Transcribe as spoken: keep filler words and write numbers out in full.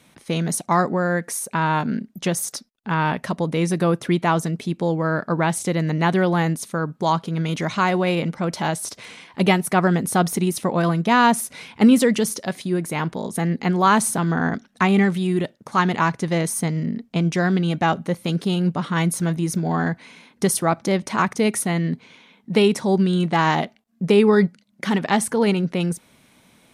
famous artworks. Um, just uh, a couple of days ago, three thousand people were arrested in the Netherlands for blocking a major highway in protest against government subsidies for oil and gas. And these are just a few examples. And, and last summer, I interviewed climate activists in, in Germany about the thinking behind some of these more disruptive tactics. And they told me that they were kind of escalating things